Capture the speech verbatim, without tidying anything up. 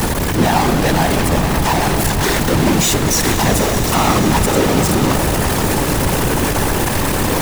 Now that I have, have the nations have, um, have